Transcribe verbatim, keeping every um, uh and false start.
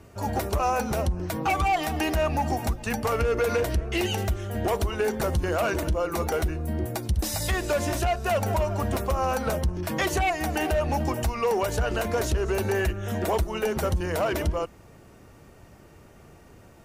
kukupala abayimbine mukukutipa bebele i wakuleka vye halibalwa kali indo shishate mwa kutupala ishayimbine mukutulo washana kashebele wakuleka vye halibalwa